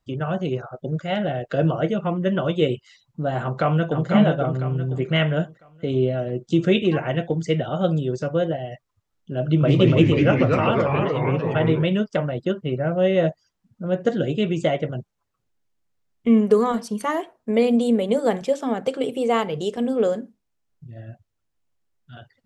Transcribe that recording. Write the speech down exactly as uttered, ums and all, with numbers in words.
chị nói thì họ cũng khá là cởi mở chứ không đến nỗi gì, và Hồng Kông nó cũng Hồng khá Kông là nó cũng gần Việt Nam nữa, thì ờ, chi phí đi lại nó cũng sẽ đỡ hơn nhiều so với là là đi đi Mỹ. Đi Mỹ Mỹ đi thì Mỹ rất thì là rất là khó rồi, khó thì Mỹ rồi. cũng phải đi mấy nước trong này trước thì nó mới ờ, nó mới tích lũy cái visa cho mình. Ừ, đúng rồi, chính xác đấy. Mình nên đi mấy nước gần trước xong rồi tích lũy visa để đi các nước lớn. Dạ. À,